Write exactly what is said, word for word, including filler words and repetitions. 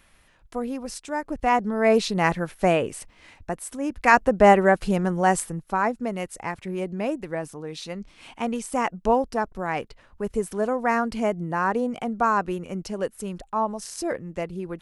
for he was struck with admiration at her face. But sleep got the better of him in less than five minutes after he had made the resolution, and he sat bolt upright, with his little round head nodding and bobbing until it seemed almost certain that he would